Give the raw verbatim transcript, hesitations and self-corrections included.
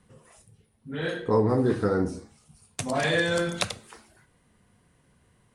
Nee. Warum haben wir keins? Weil